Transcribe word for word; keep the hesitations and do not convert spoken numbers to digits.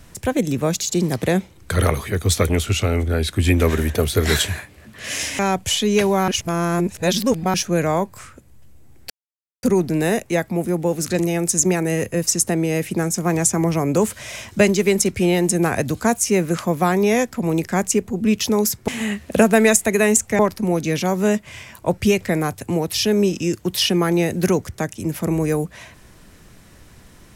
Sprawiedliwość, dzień dobry. Karaluch, jak ostatnio słyszałem w Gdańsku. Dzień dobry, witam serdecznie. A przyjęła zeszły rok trudny, jak mówią, bo uwzględniający zmiany w systemie finansowania samorządów. Będzie więcej pieniędzy na edukację, wychowanie, komunikację publiczną, Rada Miasta Gdańska, sport młodzieżowy, opiekę nad młodszymi i utrzymanie dróg, tak informują